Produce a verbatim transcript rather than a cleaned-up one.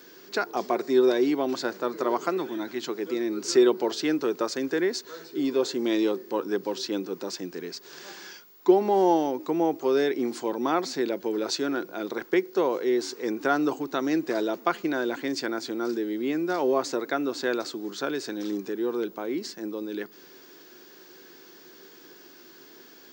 A partir de ahí vamos a estar trabajando con aquellos que tienen cero por ciento de tasa de interés y dos coma cinco por ciento de tasa de interés. ¿Cómo, ¿Cómo poder informarse la población al respecto? Es entrando justamente a la página de la Agencia Nacional de Vivienda o acercándose a las sucursales en el interior del país, en donde les